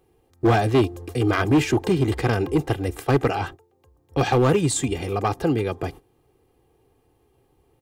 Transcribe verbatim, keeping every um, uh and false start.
waa adeeg ay macaamiishu ka heli karaan internet fiber ah oo xawaarihiisu yahay labaatan megabyte